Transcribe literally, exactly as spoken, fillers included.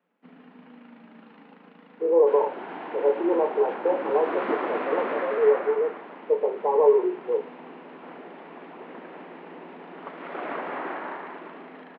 Digo, no, però aquí la platja, a l'altra costat de la cara de la lluna que tancava l'horitzó.